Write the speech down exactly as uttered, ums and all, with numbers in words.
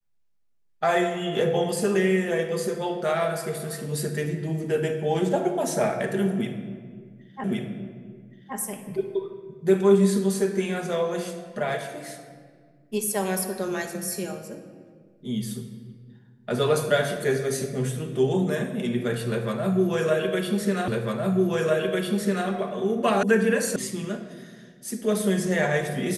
Aí é bom você ler, aí você voltar nas questões que você teve dúvida depois, dá para passar, é tranquilo. Tá, tá certo. Depo- Depois disso você tem as aulas práticas, Isso é umas que eu tô mais ansiosa. isso. As aulas práticas vai ser com o instrutor, né? Ele vai te levar na rua e lá ele vai te ensinar, levar na rua e lá ele vai te ensinar o básico da direção. Ensina situações reais